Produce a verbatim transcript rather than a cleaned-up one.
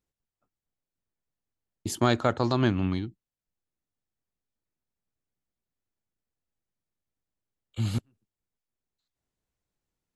İsmail Kartal'dan memnun muydun?